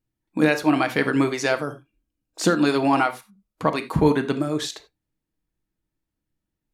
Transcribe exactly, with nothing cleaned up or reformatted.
Well, that's one of my favorite movies ever. Certainly the one I've probably quoted the most.